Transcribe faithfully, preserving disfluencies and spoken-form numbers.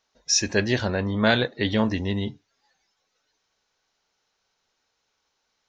C'est-à-dire un animal ayant des nénés.